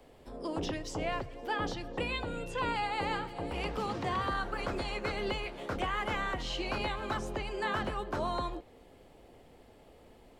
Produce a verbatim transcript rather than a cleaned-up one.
Лучше всех ваших принцев. И куда бы ни вели горящие мосты на любом